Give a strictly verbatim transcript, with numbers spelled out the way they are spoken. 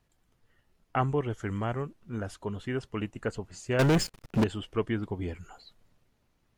Ambos reafirmaron las conocidas políticas oficiales de sus propios gobiernos.